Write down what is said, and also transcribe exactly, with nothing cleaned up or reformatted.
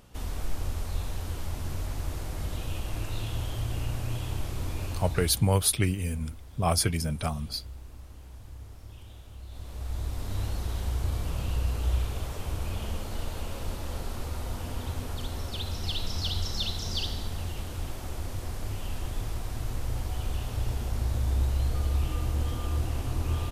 Operates mostly in large cities and towns.